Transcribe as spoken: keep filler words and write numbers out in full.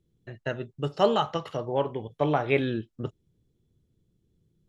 انت بت- بتطلع طاقتك برضه، بتطلع غل،